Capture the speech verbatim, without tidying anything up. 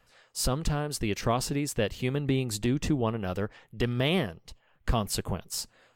Sometimes the atrocities that human beings do to one another demand consequence.